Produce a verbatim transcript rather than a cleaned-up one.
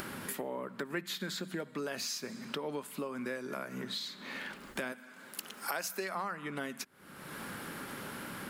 for the richness of your blessing to overflow in their lives, that as they are united,